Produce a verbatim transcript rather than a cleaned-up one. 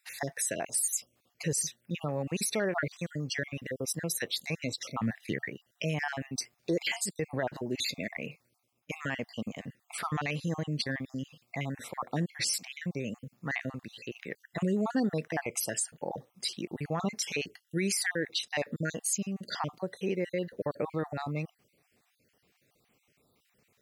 affects us. Because, you know, when we started our healing journey, there was no such thing as trauma theory. And it has been revolutionary, in my opinion, for my healing journey and for understanding my own behavior. And we want to make that accessible to you. We want to take research that might seem complicated or overwhelming